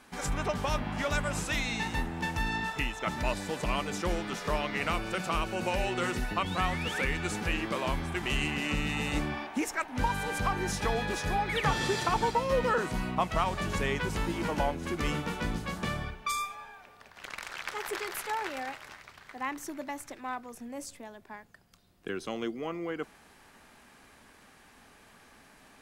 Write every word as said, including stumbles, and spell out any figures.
Little bug you'll ever see. He's got muscles on his shoulders strong enough to topple boulders. I'm proud to say this knee belongs to me. He's got muscles on his shoulders strong enough to topple boulders. I'm proud to say this knee belongs to me. That's a good story, Eric. But I'm still the best at marbles in this trailer park. There's only one way to